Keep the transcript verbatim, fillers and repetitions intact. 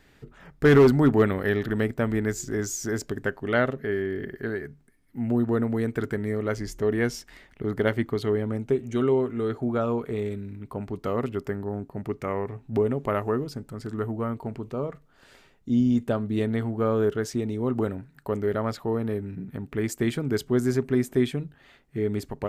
Pero es muy bueno, el remake también es, es espectacular, eh, eh, muy bueno, muy entretenido las historias, los gráficos obviamente. Yo lo, lo he jugado en computador, yo tengo un computador bueno para juegos, entonces lo he jugado en computador. Y también he jugado de Resident Evil, bueno, cuando era más joven en, en PlayStation. Después de ese PlayStation, eh, mis papás